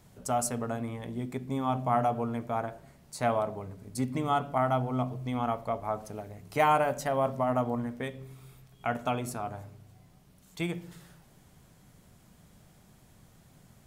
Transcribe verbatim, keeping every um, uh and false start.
पचास से बड़ा नहीं है। ये कितनी बार पहाड़ा बोलने पे आ रहा है, छः बार बोलने पे। जितनी बार पहाड़ा बोला उतनी बार आपका भाग चला गया। क्या आ रहा है छः बार पहाड़ा बोलने पे, अड़तालीस आ रहा है। ठीक है,